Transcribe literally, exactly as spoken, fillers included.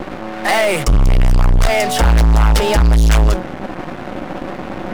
Ayy, and try to block me, I'ma show it.